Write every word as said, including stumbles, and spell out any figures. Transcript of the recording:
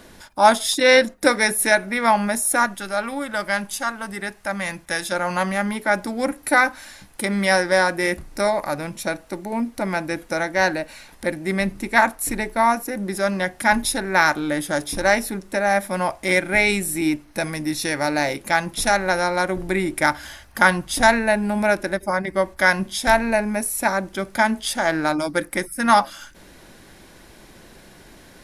Ho scelto che se arriva un messaggio da lui lo cancello direttamente. C'era una mia amica turca che mi aveva detto ad un certo punto, mi ha detto Rachele, per dimenticarsi le cose bisogna cancellarle, cioè ce l'hai sul telefono, erase it, mi diceva lei, cancella dalla rubrica, cancella il numero telefonico, cancella il messaggio, cancellalo perché sennò